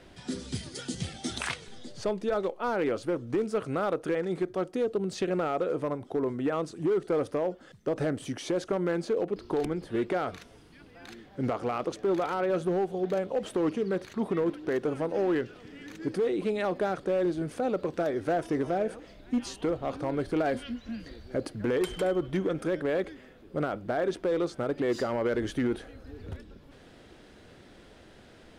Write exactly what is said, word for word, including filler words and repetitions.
Santiago Arias werd dinsdag na de training getrakteerd op een serenade van een Colombiaans jeugdelftal dat hem succes kan wensen op het komend W K. Een dag later speelde Arias de hoofdrol bij een opstootje met ploeggenoot Peter van Ooyen. De twee gingen elkaar tijdens een felle partij vijf tegen vijf iets te hardhandig te lijf. Het bleef bij wat duw- en trekwerk, waarna beide spelers naar de kleedkamer werden gestuurd.